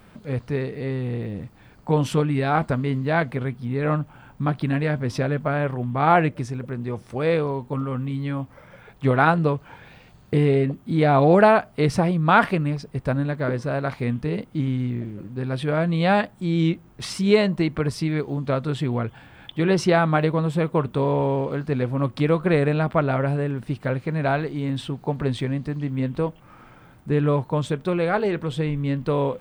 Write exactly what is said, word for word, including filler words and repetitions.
este, eh, consolidadas también ya, que requirieron maquinarias especiales para derrumbar, y que se le prendió fuego con los niños llorando. Eh, y ahora esas imágenes están en la cabeza de la gente y de la ciudadanía, y siente y percibe un trato desigual. Yo le decía a Mario cuando se cortó el teléfono, quiero creer en las palabras del fiscal general y en su comprensión y entendimiento de los conceptos legales y el procedimiento